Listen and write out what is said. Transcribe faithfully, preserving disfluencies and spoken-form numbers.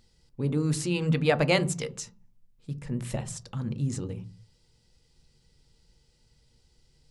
"We do seem to be up against it," he confessed uneasily.